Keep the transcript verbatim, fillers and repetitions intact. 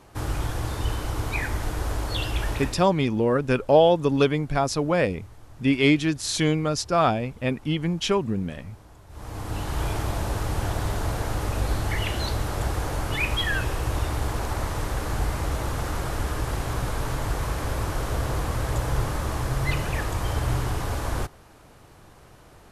They tell me, Lord, that all the living pass away, the aged soon must die, and even children may.